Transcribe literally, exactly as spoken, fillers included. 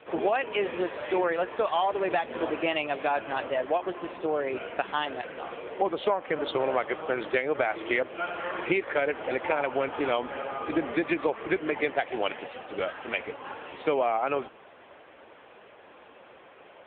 What is the story? Let's go all the way back to the beginning of God's Not Dead. What was the story behind that song? Well, the song came to one of my good friends, Daniel Bastia. He had cut it, and it kind of went, you know, it didn't, it didn't, go, it didn't make the impact he wanted to, to, to make it. So uh, I know